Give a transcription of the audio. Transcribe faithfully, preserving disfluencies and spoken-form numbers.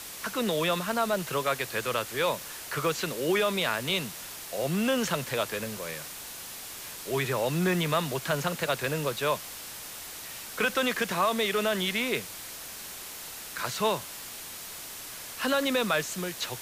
작은 오염 하나만 들어가게 되더라도요, 그것은 오염이 아닌 없는 상태가 되는 거예요. 오히려 없느니만 못한 상태가 되는 거죠. 그랬더니 그 다음에 일어난 일이 가서 하나님의 말씀을 적